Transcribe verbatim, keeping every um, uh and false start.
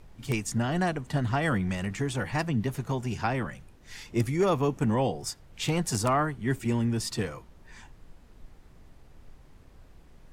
indicates nine out of ten hiring managers are having difficulty hiring. If you have open roles, chances are you're feeling this too.